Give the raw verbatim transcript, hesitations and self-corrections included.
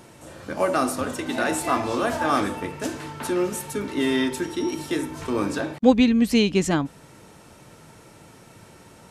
Ve oradan sonra Tekirdağ İstanbul olarak devam etmekte. Turumuz tüm e, Türkiye'yi iki kez dolanacak. Mobil müzeyi gezen